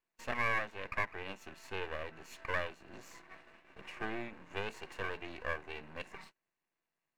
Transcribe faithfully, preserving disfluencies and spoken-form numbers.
Summarising a comprehensive survey discloses the true versatility of their methods.